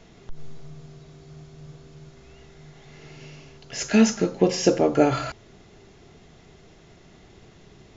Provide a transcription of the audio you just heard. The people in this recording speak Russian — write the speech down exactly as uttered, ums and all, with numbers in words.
сказка кот в сапогах.